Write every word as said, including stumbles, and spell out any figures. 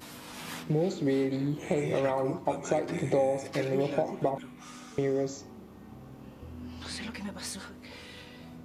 Most really hang around outside the doors and report bath mirrors.